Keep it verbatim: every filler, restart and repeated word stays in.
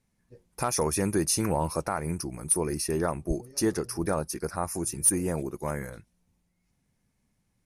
他首先对亲王和大领主们做了一些让步，接着除掉了几个他父亲最厌恶的官员。